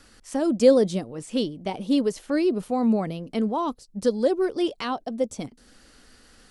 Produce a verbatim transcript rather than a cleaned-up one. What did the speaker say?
So diligent was he that he was free before morning and walked deliberately out of the tent.